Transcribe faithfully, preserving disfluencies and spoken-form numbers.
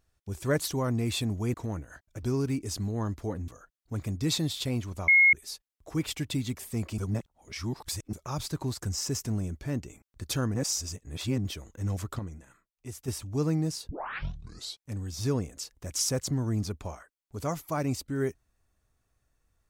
With threats to our nation waiting corner, agility is more important than ever. When conditions change without notice, quick strategic thinking, obstacles consistently impending, determination and overcoming them. It's this willingness and resilience that sets Marines apart. With our fighting spirit,